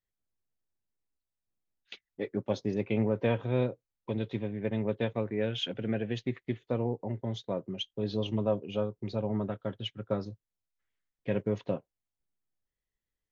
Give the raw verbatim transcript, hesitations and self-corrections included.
Eu eu posso dizer que a Inglaterra, quando eu estive a viver em Inglaterra, aliás, a primeira vez tive que ir votar ao- a um consulado, mas depois eles mandavam- já começaram a mandar cartas para casa, que era para eu votar.